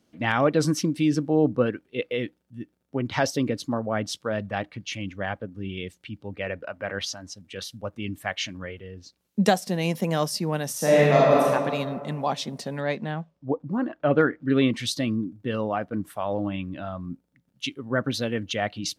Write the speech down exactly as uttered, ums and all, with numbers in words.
Now it doesn't seem feasible, but it, it, when testing gets more widespread, that could change rapidly if people get a, a better sense of just what the infection rate is. Dustin, anything else you want to say about what's happening in Washington right now? One other really interesting bill I've been following, um, G- Representative Jackie